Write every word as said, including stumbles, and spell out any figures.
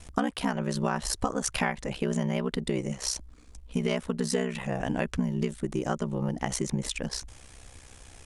On account of his wife's spotless character, he was unable to do this. He therefore deserted her and openly lived with the other woman as his mistress.